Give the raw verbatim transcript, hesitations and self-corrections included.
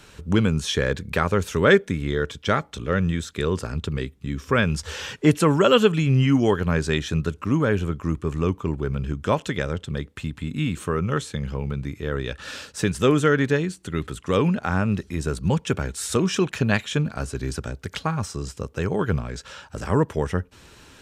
Women's Shed gather throughout the year to chat, to learn new skills and to make new friends. It's a relatively new organisation that grew out of a group of local women who got together to make P P E for a nursing home in the area. Since those early days, the group has grown and is as much about social connection as it is about the classes that they organise, as our reporter